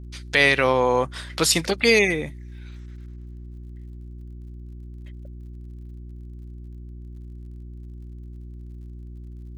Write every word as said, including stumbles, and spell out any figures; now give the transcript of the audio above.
Pero, pues siento que